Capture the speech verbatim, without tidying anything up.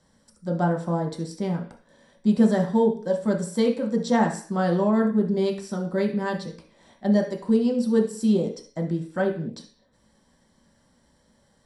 the butterfly to stamp, because I hoped that for the sake of the jest my lord would make some great magic, and that the queens would see it and be frightened.